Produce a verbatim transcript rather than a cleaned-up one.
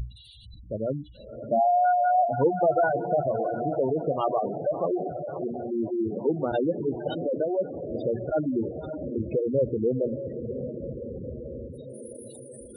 تمام. فهم بقى اتفقوا ان انت وانت مع بعض اتفقوا ان هم هيحموا السمع دوت مش هيخلوا الكائنات اللي هم